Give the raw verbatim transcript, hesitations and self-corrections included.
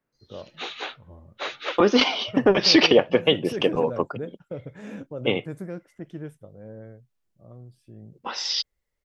か。別に手芸やってないんですけど、特に。まあでも哲学的ですかね。安心。まあ、